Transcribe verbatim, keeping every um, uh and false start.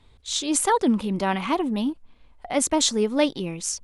She seldom came down ahead of me, especially of late years.